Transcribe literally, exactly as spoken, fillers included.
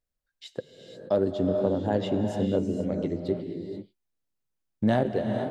İşte aracını falan her şeyini senin hazırlaman gerekecek. Nerede?